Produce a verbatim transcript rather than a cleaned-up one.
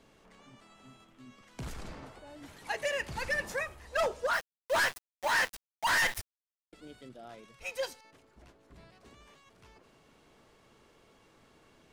I did it! I got a trip! No! What? What? What? What? Nathan died. He just...